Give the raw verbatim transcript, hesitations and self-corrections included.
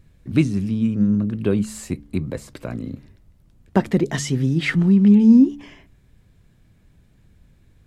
Vyzvím, kdo jsi i bez ptaní. Pak tedy asi víš, můj milý,